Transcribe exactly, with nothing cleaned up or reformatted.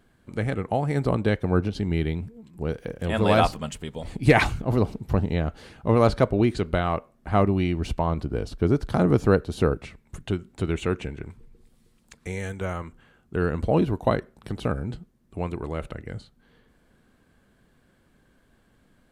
They had an all-hands-on-deck emergency meeting. With, and laid last, off a bunch of people. Yeah, over the yeah over the last couple of weeks about how do we respond to this, because it's kind of a threat to search to to their search engine, and um, their employees were quite concerned. The ones that were left, I guess.